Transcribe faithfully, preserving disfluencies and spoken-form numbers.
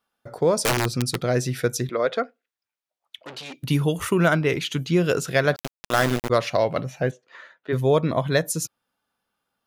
Kurs, also es sind so dreißig, vierzig Leute. Und die, die Hochschule, an der ich studiere, ist relativ klein und überschaubar. Das heißt, wir wurden auch letztes